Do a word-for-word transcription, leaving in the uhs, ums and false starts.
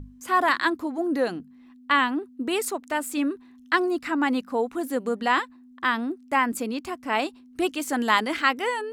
सारआ आंखौ बुंदों आं बे सप्तासिम आंनि खामानिखौ फोजोबोब्ला आं दानसेनि थाखाय भेकेसन लानो हागोन।